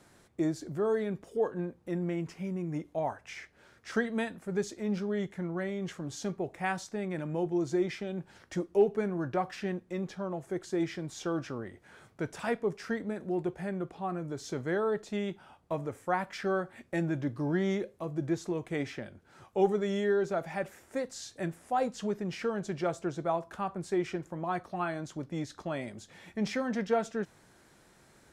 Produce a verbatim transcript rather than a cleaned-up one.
is very important in maintaining the arch. Treatment for this injury can range from simple casting and immobilization to open reduction internal fixation surgery. The type of treatment will depend upon the severity of the fracture and the degree of the dislocation. Over the years, I've had fits and fights with insurance adjusters about compensation for my clients with these claims. Insurance adjusters